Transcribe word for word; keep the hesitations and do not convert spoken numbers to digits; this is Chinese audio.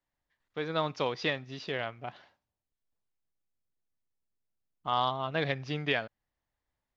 不是那种走线机器人吧？啊，那个很经典了。